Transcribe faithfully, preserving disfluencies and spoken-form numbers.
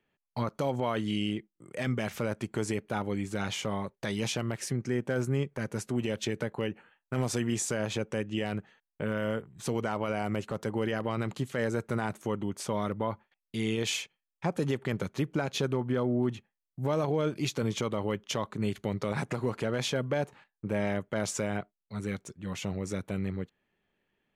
a tavalyi emberfeletti középtávolizása teljesen megszűnt létezni, tehát ezt úgy értsétek, hogy nem az, hogy visszaesett egy ilyen ö, szódával elmegy kategóriába, hanem kifejezetten átfordult szarba, és hát egyébként a triplát se dobja úgy, valahol isteni csoda, hogy csak négy ponttal átlagol kevesebbet, de persze azért gyorsan hozzátenném, hogy